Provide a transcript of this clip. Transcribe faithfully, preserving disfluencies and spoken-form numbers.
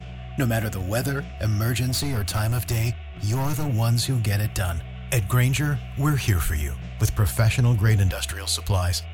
No matter the weather, emergency, or time of day, you're the ones who get it done. At Grainger, we're here for you with professional-grade industrial supplies.